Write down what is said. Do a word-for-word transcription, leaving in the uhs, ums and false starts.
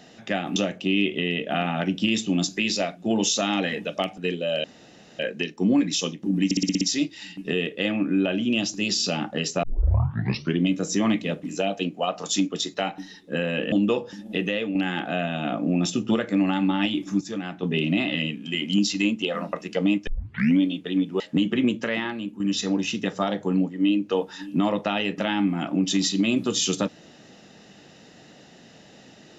che eh, ha richiesto una spesa colossale da parte del, eh, del comune di soldi pubblici. Eh, è un, la linea stessa è stata una sperimentazione che è utilizzata in quattro cinque città eh, mondo ed è una, uh, una struttura che non ha mai funzionato bene. Eh, le, gli incidenti erano praticamente nei primi, due, nei primi tre anni in cui noi siamo riusciti a fare col movimento No Rotaie Tram un censimento, ci sono stati